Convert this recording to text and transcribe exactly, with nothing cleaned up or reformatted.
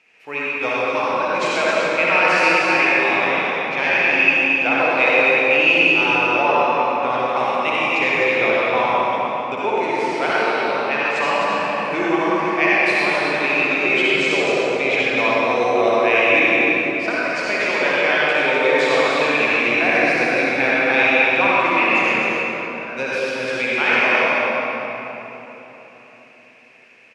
free dot com. Let me spell it. N I C A I J E L L E R Y dot com. Nicky Jeffrey dot com. The book is available on Amazon, Google, and exclusively in the Vision store, vision dot org dot A U. Something special about going to your website soon, Nicky, that is that you have a documentary that's, that's been made on